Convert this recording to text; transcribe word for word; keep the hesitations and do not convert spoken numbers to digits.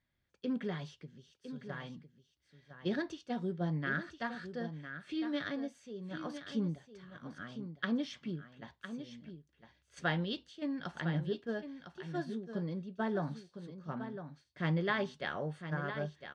im Gleichgewicht zu sein. Während ich darüber nachdachte, fiel mir eine Szene aus Kindertagen ein, eine Spielplatzszene. Zwei Mädchen auf einer Wippe, die versuchen, in die Balance zu kommen. Keine leichte Aufgabe.